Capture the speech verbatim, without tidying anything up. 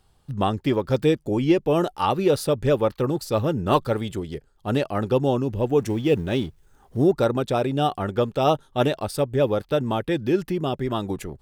માંગતી વખતે કોઈએ પણ આવી અસભ્ય વર્તણૂક સહન ન કરવી જોઈએ અને અણગમો અનુભવવો જોઈએ નહીં. હું કર્મચારીના અણગમતા અને અસભ્ય વર્તન માટે દિલથી માફી માંગું છું.